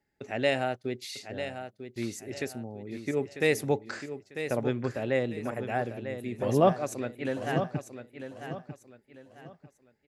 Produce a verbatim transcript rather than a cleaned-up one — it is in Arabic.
عليها تويتش، عليها تويتش شو اسمه يوتيوب، فيسبوك ترى بنبث عليه، اللي ما حد عارف اللي فيه فيسبوك اصلا الى الان، اصلا الى الان، اصلا الى الان.